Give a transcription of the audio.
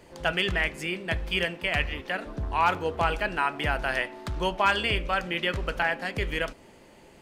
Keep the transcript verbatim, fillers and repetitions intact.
Tamil magazine Nakkiran के editor are Gopal का नाम भी आता है। गोपाल ने एक बार मीडिया को बताया था कि वीरप्पन